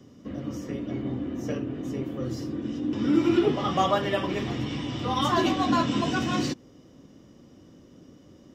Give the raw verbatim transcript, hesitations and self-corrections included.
ano, safe, ano, self-safe first. Ang baba nila mag-lift. Sabi mo, magka-crash.